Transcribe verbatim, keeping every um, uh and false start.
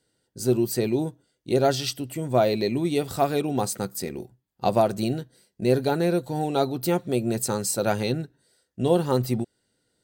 զրուցելու, երաժշտություն վայելելու և խաղերու մասնակցելու։ Ավարտին ներկաները քահանայությամբ մեկնեցան սրահեն, նոր հանդիպում